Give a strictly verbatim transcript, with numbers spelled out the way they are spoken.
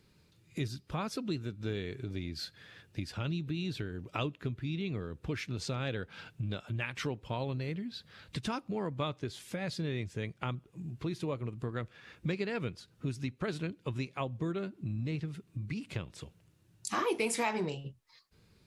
Is it possibly that the these these honeybees are out competing or pushing aside or n- natural pollinators? To talk more about this fascinating thing, I'm pleased to welcome to the program Megan Evans, who's the president of the Alberta Native Bee Council. Hi, thanks for having me.